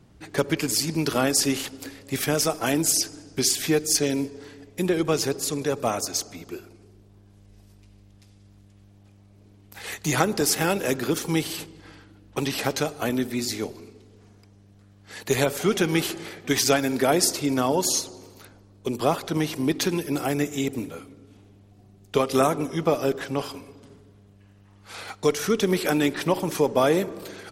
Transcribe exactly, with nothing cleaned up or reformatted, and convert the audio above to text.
Kapitel siebenunddreißig, die Verse eins bis vierzehn in der Übersetzung der Basisbibel. Die Hand des Herrn ergriff mich und ich hatte eine Vision. Der Herr führte mich durch seinen Geist hinaus und brachte mich mitten in eine Ebene. Dort lagen überall Knochen. Gott führte mich an den Knochen vorbei